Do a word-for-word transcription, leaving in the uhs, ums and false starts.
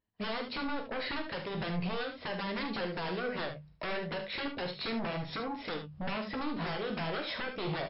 राज्य में उष्ण कटिबंधीय सवाना जलवायु है और दक्षिण पश्चिम मानसून से मौसमी भारी बारिश होती है।